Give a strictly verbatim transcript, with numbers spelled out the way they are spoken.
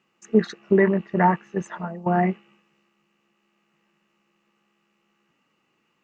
Safe limited access highway.